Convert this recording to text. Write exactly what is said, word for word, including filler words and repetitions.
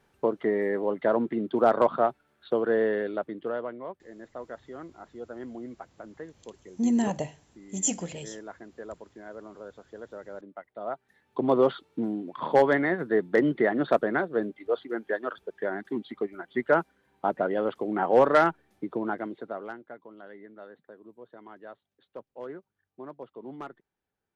porque volcaron pintura roja sobre la pintura de Van Gogh. En esta ocasión ha sido también muy impactante, porque el vídeo, si la gente la oportunidad de verlo en redes sociales se va a quedar impactada, como dos mmm, jóvenes de veinte años apenas, veintidós y veinte años respectivamente, un chico y una chica, ataviados con una gorra y con una camiseta blanca con la leyenda de este grupo, se llama Just Stop Oil, bueno, pues con un martillo